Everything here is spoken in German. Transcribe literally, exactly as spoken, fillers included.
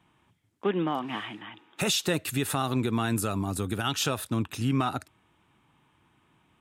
Guten Morgen, Herr Heinlein. Hashtag Wir fahren gemeinsam, also Gewerkschaften und Klimaakt.